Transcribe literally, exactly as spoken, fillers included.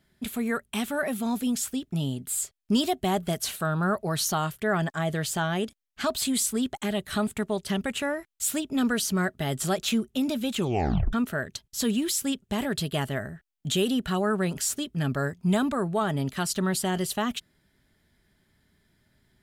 for your ever-evolving sleep needs. Need a bed that's firmer or softer on either side? Helps you sleep at a comfortable temperature? Sleep Number Smart Beds let you individualize comfort, so you sleep better together. J D Power ranks Sleep Number number one in customer satisfaction.